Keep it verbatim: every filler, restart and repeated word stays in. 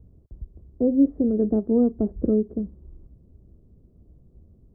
эдисон годовое постройки